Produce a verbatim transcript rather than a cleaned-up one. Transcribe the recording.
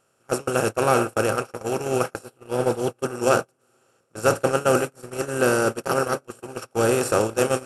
الحزم اللي هيطلع الفريق عن شعوره ويحسسه ان هو مضغوط طول الوقت، بالذات كمان لو ليك زميل بيتعامل معاك باسلوب مش كويس او دايما